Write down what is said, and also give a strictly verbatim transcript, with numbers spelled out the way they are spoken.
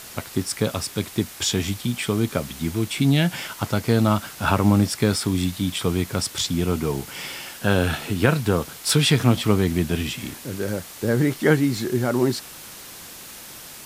praktické aspekty přežití člověka v divočině a také na harmonické soužití člověka s přírodou. Eh, Jardo, co všechno člověk vydrží? Já bych chtěl říct, že harmonické